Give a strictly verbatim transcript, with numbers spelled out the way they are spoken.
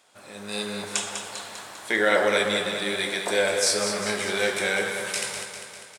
and then figure out what I need to do to get that. So I'm going to measure that guy.